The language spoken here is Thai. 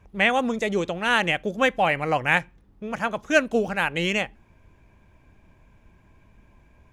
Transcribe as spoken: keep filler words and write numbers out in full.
แม้ว่ามึงจะอยู่ตรงหน้าเนี่ยกูก็ไม่ปล่อยมันหรอกนะมึงมาทำกับเพื่อนกูขนาดนี้เนี่ย